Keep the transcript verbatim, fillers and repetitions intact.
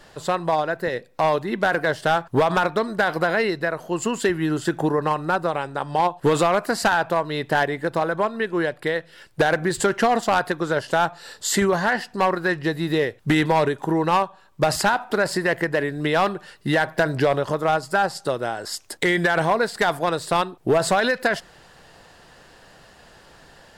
سان به حالت عادی برگشته و مردم دغدغه‌ای در خصوص ویروس کرونا ندارند، اما وزارت صحت عامه تحریک طالبان میگوید که در بیست و چهار ساعت گذشته سی و هشت مورد جدید بیماری کرونا به ثبت رسیده که در این میان یک تن جان خود را از دست داده است. این در حالی است که افغانستان وسایل تشخیص